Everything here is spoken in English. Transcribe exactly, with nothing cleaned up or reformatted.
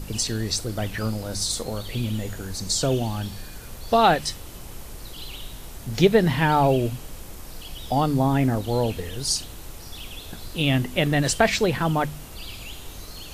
taken seriously by journalists or opinion makers and so on. But given how online our world is, and and then especially how much